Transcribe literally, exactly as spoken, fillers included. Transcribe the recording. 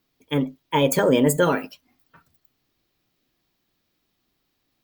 And Aetolian is Doric.